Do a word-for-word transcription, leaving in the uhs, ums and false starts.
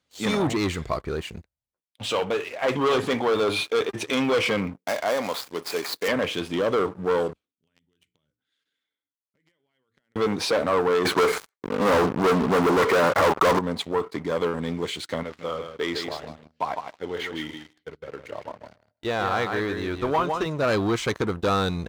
huge know. Asian population. So, but I really think where there's, it's English and I, I almost would say Spanish is the other world language, but I get why we're kind of set in our ways with, you know, when, when we look at how governments work together and English is kind of the baseline. But I wish we did a better job on that. Yeah, yeah I agree I with you. you. The, the one, one thing that I wish I could have done